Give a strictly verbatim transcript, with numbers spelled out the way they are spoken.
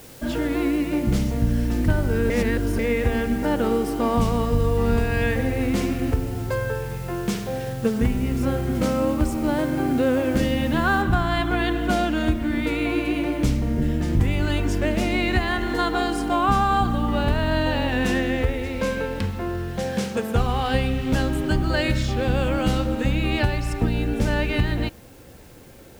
Trees, colors fade and petals fall away. The leaves unfurl with splendor in a vibrant verdigris. Feelings fade and lovers fall away. The thawing melts the glacier of the ice queen's agony.